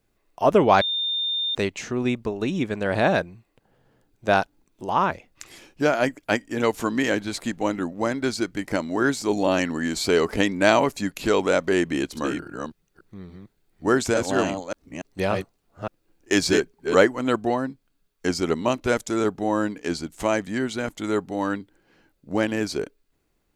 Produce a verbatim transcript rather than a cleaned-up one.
Otherwise, they truly believe in their head that lie. Yeah, I, I, you know, for me, I just keep wondering, when does it become, where's the line where you say, okay, now if you kill that baby, it's murder? Mm-hmm. Where's that That's line? Your, yeah. I, I, Is it, it right when they're born? Is it a month after they're born? Is it five years after they're born? When is it?